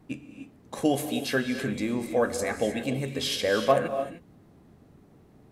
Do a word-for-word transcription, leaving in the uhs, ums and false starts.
cool feature you can do. For example, we can hit the share button